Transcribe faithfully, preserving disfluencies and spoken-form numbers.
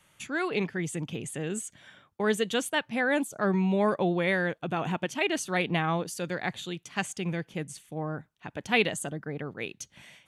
true increase in cases? Or is it just that parents are more aware about hepatitis right now, so they're actually testing their kids for hepatitis at a greater rate?